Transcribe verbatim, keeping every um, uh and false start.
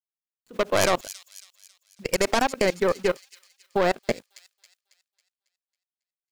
súper poderosa. De, de pana porque yo, yo, fuerte.